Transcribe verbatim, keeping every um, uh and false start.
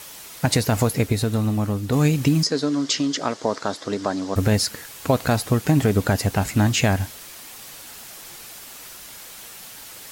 Acesta a fost episodul numărul doi din sezonul cinci al podcastului Banii Vorbesc, podcastul pentru educația ta financiară.